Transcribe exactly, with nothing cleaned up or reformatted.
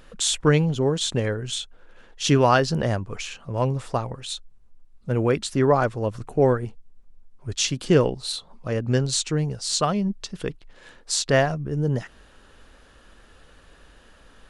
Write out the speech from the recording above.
springs or snares, she lies in ambush among the flowers and awaits the arrival of the quarry, which she kills by administering a scientific stab in the neck.